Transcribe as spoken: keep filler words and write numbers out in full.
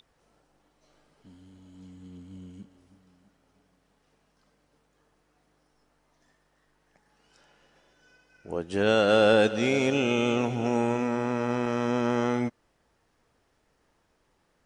وجادلهم